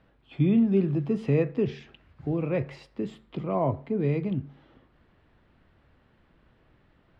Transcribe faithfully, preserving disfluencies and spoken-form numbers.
Kyn ville til seters og rekste strake vegen.